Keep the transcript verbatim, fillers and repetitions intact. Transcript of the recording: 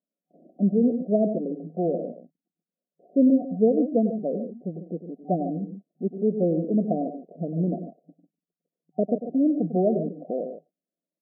and bring it gradually to boil. Simmer very gently till the soup is done, which will be in about ten minutes. But the time for boiling, of course,